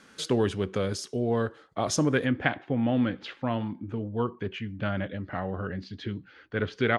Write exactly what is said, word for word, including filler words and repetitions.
stories with us or uh, some of the impactful moments from the work that you've done at Empower Her Institute that have stood out